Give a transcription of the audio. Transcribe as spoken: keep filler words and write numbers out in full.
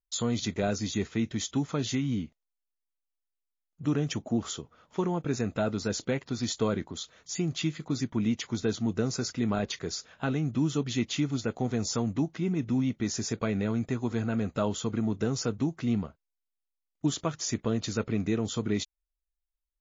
Emissões de gases de efeito estufa G I. Durante o curso, foram apresentados aspectos históricos, científicos e políticos das mudanças climáticas, além dos objetivos da Convenção do Clima e do I P C C Painel Intergovernamental sobre Mudança do Clima. Os participantes aprenderam sobre a